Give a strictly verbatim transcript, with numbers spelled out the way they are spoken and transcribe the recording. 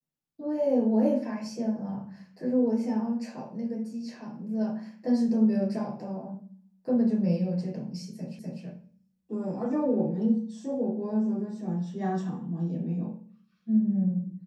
对，我也发现了，就是我想要炒那个鸡肠子，但是都没有找到，根本就没有这东西在这在这。对，而且我们吃火锅的时候就喜欢吃鸭肠嘛，也没有。嗯。